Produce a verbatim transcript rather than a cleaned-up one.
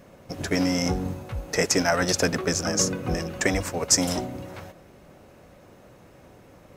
In twenty thirteen, I registered the business, and in twenty fourteen,